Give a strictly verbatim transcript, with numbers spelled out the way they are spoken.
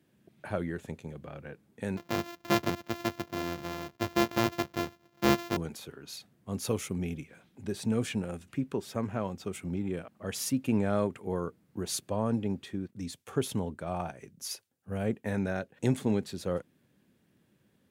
how you're thinking about it. And influencers on social media, this notion of people somehow on social media are seeking out or responding to these personal guides, right? And that influences are